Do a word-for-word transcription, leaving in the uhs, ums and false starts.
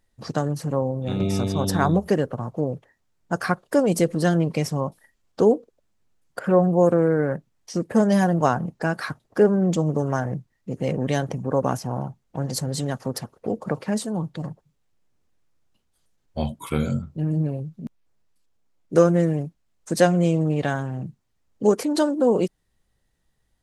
부담스러운 면이 있어서 잘 안 음, 먹게 되더라고. 아, 가끔 이제 부장님께서 또 그런 거를 불편해하는 거 아니까 가끔 정도만 이제 우리한테 물어봐서 언제 점심 약속 잡고 그렇게 하시는 것 같더라고. 어, 그래. 음, 너는 부장님이랑 뭐 팀장도